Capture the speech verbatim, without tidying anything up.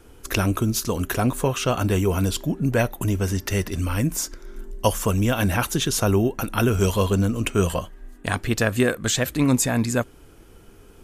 Klangkünstler und Klangforscher an der Johannes Gutenberg Universität in Mainz. Auch von mir ein herzliches Hallo an alle Hörerinnen und Hörer. Ja, Peter, wir beschäftigen uns ja in dieser